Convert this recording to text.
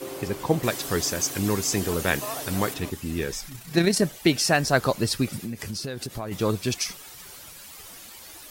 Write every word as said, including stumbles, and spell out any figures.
is a complex process and not a single event, and might take a few years. There is a big sense I got this week in the Conservative Party, George, of just tr-